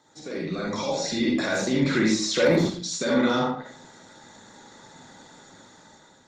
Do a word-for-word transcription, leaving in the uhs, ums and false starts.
Lankowski has increased strength, stamina,